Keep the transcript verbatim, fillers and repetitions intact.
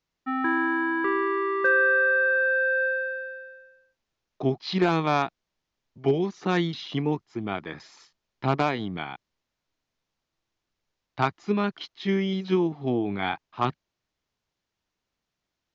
こちらは防災下妻です。ただいま竜巻注意情報が発